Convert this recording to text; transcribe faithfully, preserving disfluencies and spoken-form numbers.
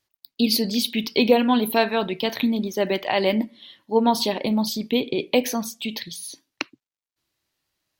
Il se dispute également les faveurs de Catherine Elizabeth Allen, romancière émancipée et ex-institutrice.